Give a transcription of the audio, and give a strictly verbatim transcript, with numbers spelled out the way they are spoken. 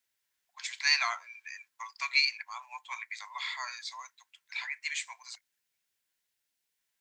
ما كنتش بتلاقي الع ال البلطجي اللي معاه المطوة اللي بيطلّعها سواق التوك توك، الحاجات دي مش موجودة زمان.